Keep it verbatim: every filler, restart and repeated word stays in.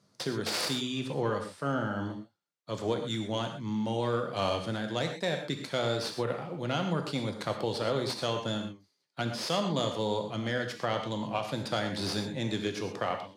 to receive or affirm of what you want more of. And I like that because what I, when I'm working with couples, I always tell them on some level, a marriage problem oftentimes is an individual problem.